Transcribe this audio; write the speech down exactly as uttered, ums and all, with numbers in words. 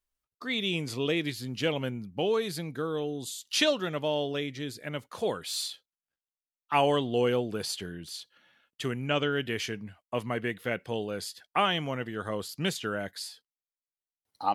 Greetings, ladies and gentlemen, boys and girls, children of all ages, and of course, our loyal listers, to another edition of my Big Fat Pull List. I am one of your hosts, Mister X. I'm